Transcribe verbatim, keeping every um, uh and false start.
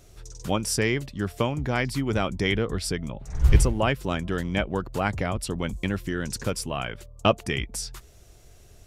Once saved, your phone guides you without data or signal. It's a lifeline during network blackouts or when interference cuts live. Updates.